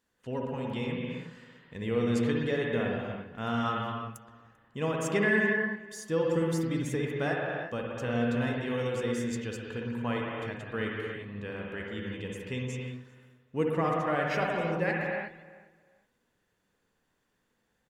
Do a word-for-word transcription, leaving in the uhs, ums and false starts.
four-point game, and the Oilers couldn't get it done. Um, you know what, Skinner still proves to be the safe bet, but uh, tonight the Oilers aces just couldn't quite catch a break and uh, break even against the Kings. Woodcroft tried shuffling the deck,